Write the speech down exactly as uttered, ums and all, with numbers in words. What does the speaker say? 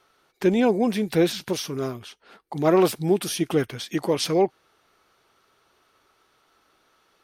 Tenia alguns interessos personals, com ara les motocicletes i qualsevol